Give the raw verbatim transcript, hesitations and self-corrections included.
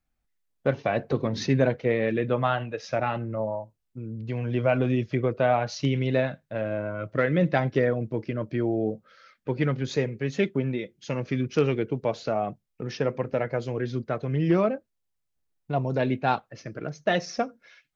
Perfetto, considera che le domande saranno mh, di un livello di difficoltà simile, eh, probabilmente anche un pochino più, un pochino più semplici, quindi sono fiducioso che tu possa riuscire a portare a casa un risultato migliore. La modalità è sempre la stessa.